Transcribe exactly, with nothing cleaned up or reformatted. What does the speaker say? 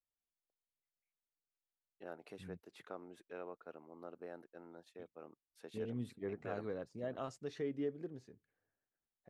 Yani Hı. keşfette çıkan müziklere bakarım. Onları beğendiklerinden şey yaparım. Yeni Seçerim. müzikleri takip Eklerim. edersin. Yani aslında şey diyebilir misin?